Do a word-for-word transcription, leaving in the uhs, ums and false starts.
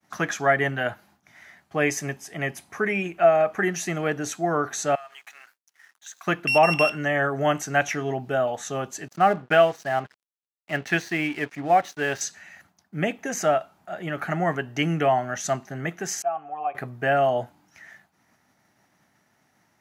clicks right into place, and it's and it's pretty uh, pretty interesting the way this works. Um, you can just click the bottom button there once, and that's your little bell. So it's it's not a bell sound. And to see if you watch this, make this a, a you know kind of more of a ding dong or something. Make this sound more like a bell.